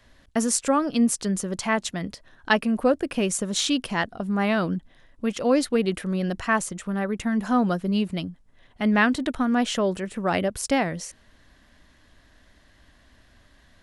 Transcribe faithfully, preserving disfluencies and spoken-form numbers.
As a strong instance of attachment, I can quote the case of a she-cat of my own, which always waited for me in the passage when I returned home of an evening, and mounted upon my shoulder to ride upstairs.